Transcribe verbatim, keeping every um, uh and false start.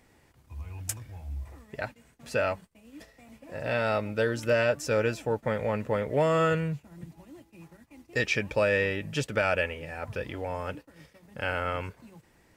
Yeah, so um, there's that. So it is four point one point one. It should play just about any app that you want. Um,